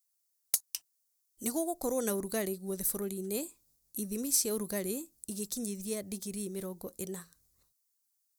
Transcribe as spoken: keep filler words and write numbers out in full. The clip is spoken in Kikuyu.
Nĩguo gũkorwo na ũrugarĩ guothe bũrũri-inĩ, ithimi cia ũrugarĩ igĩkinyĩria digirii mĩrongo ĩna